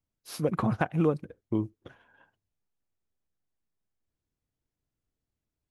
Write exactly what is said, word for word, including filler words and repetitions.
Vẫn có lãi luôn. Ừ.